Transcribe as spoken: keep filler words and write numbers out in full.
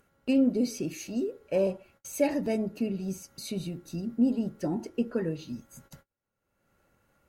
Une de ses filles est Servenkulis Suzuki, militante écologiste.